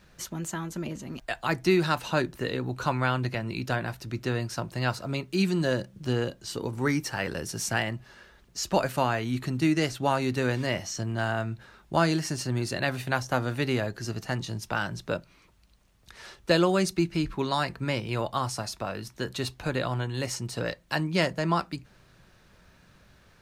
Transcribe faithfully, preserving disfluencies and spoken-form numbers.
This one sounds amazing. I do have hope that it will come round again, that you don't have to be doing something else. I mean, even the, the sort of retailers are saying, Spotify, you can do this while you're doing this, and um, while you're listening to the music, and everything has to have a video because of attention spans. But there'll always be people like me, or us, I suppose, that just put it on and listen to it. And yeah, they might be